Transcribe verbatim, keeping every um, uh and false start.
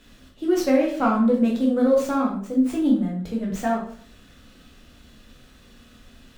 He was very fond of making little songs and singing them to himself.